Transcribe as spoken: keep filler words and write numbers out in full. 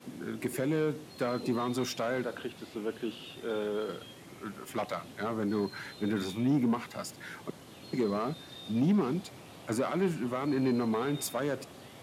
äh, Gefälle, da, die waren so steil, da kriegtest du wirklich äh, Flattern, ja, wenn du, wenn du das nie gemacht hast. Und das Witzige war, niemand, also alle waren in den normalen Zweier